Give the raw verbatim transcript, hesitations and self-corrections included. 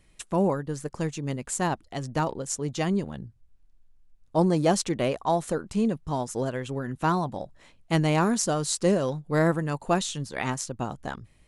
four does the clergyman accept as doubtlessly genuine. Only yesterday, all thirteen of Paul's letters were infallible, and they are so still wherever no questions are asked about them.